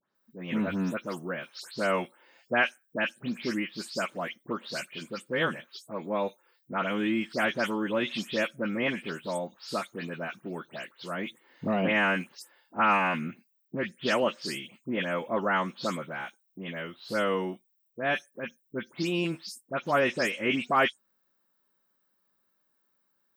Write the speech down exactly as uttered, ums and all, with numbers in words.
You know, mm-hmm. that's, that's a risk. So that that contributes to stuff like perceptions of fairness. Oh, well, not only do these guys have a relationship, the manager's all sucked into that vortex, right? Right. And um, the jealousy, you know, around some of that, you know. So that, that the teams, that's why they say eighty-five